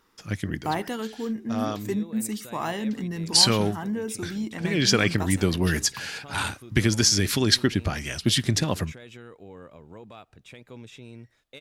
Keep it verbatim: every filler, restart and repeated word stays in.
I can read those. Weitere Kunden um, finden sich vor allem in den Branchen so, Handel sowie Energie. I think I just said I can read those words uh, because this is a fully scripted podcast, which you can tell from.